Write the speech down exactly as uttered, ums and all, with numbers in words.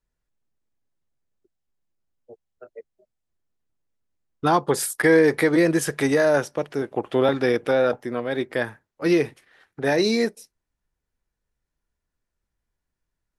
No, pues qué, qué bien, dice que ya es parte cultural de toda Latinoamérica. Oye, de ahí es,